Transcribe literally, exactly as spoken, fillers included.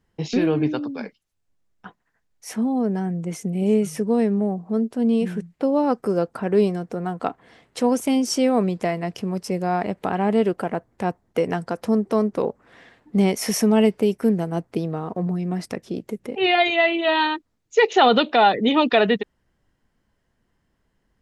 でうー就労ビザとかん。より。あ、そうなんですね。えーすごいもう本当にフッうん。トワークが軽いのとなんか挑戦しようみたいな気持ちがやっぱあられるからだってなんかトントンとね、進まれていくんだなって今思いました、聞いてて。いやいやいや。千秋さんはどっか日本から出て